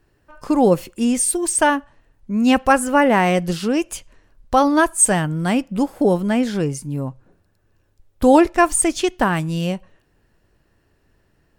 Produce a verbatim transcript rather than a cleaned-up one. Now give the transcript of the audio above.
Кровь Иисуса не позволяет жить полноценной духовной жизнью. Только в сочетании